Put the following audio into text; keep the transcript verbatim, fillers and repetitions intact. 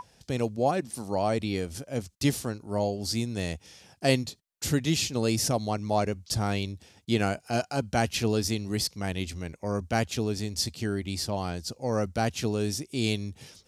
been a wide variety of, of different roles in there. And traditionally someone might obtain, you know, a, a bachelor's in risk management or a bachelor's in security science or a bachelor's in